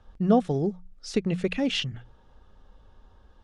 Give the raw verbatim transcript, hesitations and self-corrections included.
Novel signification.